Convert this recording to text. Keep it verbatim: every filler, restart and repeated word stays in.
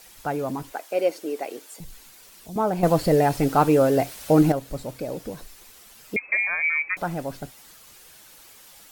tajuamatta edes niitä itse. Omalle hevoselle ja sen kavioille on helppo sokeutua. Hevosta